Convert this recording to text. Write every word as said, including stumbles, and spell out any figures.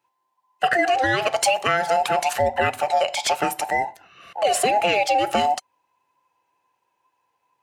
Okay, today for the two thousand twenty-four Bradford Literature Festival. This engaging event